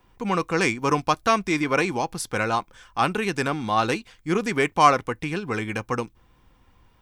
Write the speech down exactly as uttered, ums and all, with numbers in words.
மனுக்களை வரும் பத்தாம் தேதி வரை வாபஸ் பெறலாம். அன்றைய தினம் மாலை இறுதி வேட்பாளர் பட்டியல் வெளியிடப்படும்.